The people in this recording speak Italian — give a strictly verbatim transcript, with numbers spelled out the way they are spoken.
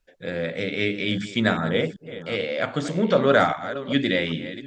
eh, e, e- e il finale. E a questo punto allora io direi